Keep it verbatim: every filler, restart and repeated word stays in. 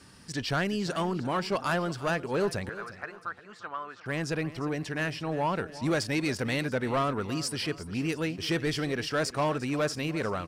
A Chinese-owned Marshall Islands-flagged oil tanker was heading for Houston while it was transiting through international waters. U S Navy has demanded that Iran release the ship immediately. The ship issuing a distress call to the U S Navy at around